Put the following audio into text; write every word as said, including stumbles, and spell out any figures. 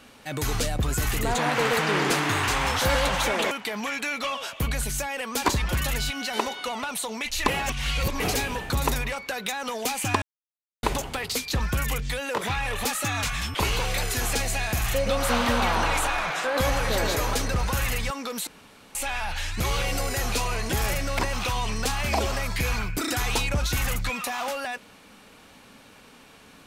해보고 배 아파서 그때 전에 붉게 물들고 붉은색 사이렌 마치 불타는 심장 묶어 맘속 미치면 꿈이 잘못 건드렸다가 놓은 화살 폭발 직전 불불 끓는 화의 화산 불꽃 같은 살살 농사병의 날상 꿈을 현실로 만들어버리는 연금술 너의 눈엔 돌 나의 눈엔 돔 나의 눈엔 금 다 이루어지는 꿈 타올라